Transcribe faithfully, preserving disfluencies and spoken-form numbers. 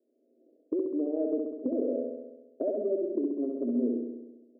It's now the spirit of the educational community.